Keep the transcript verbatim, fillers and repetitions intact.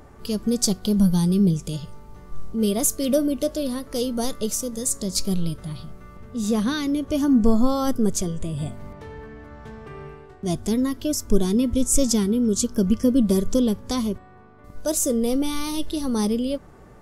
कि अपने चक्के भगाने मिलते हैं। मेरा स्पीडोमीटर तो यहाँ कई बार एक सौ दस टच कर लेता है। यहाँ आने पे हम बहुत मचलते हैं। वैतरणा के उस पुराने ब्रिज से जाने मुझे कभी कभी डर तो लगता है, पर सुनने में आया है कि हमारे लिए